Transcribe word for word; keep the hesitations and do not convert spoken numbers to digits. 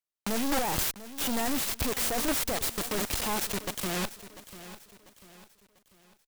Nevertheless, she managed to take several steps before the catastrophe came.